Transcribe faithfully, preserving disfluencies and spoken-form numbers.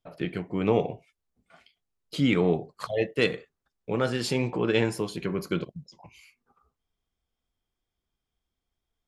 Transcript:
っていう曲のキーを変えて、同じ進行で演奏して曲作るとかですか？